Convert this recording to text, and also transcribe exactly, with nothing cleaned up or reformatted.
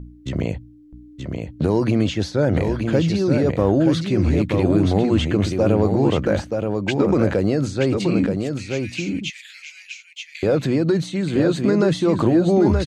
Долгими часами Долгими ходил часами, я по узким ходил и по кривым узким улочкам старого города, старого города, чтобы, наконец, зайти, чтобы, наконец, зайти и отведать известный на всю округу